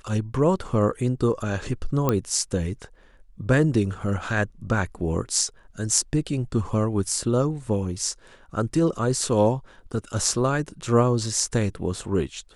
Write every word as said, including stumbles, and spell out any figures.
I brought her into a hypnoid state, bending her head backwards and speaking to her with slow voice until I saw that a slight drowsy state was reached.